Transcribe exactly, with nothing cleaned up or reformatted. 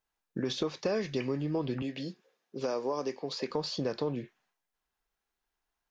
Le sauvetage des monuments de Nubie va avoir des conséquences inattendues.